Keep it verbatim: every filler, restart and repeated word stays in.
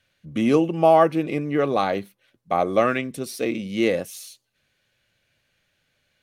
Build margin in your life by learning to say yes